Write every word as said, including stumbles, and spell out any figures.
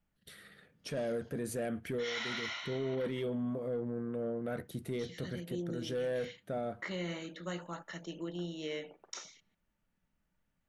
Cioè, per esempio, dei dottori, un, un- un architetto Scusate, perché quindi, progetta. ok, tu vai qua a categorie.